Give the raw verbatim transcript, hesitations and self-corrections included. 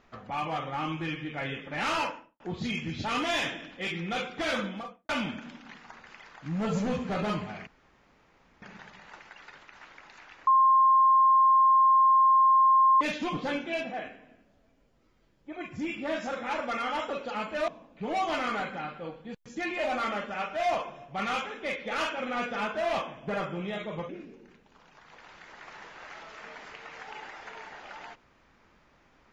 बाबा रामदेव जी का ये प्रयास उसी दिशा में एक नक्कर मक्कम मजबूत कदम है। ये शुभ संकेत है कि भाई ठीक है, सरकार बनाना तो चाहते हो, क्यों बनाना चाहते हो, किसके लिए बनाना चाहते हो, बना करके क्या करना चाहते हो, जरा दुनिया को बताइए।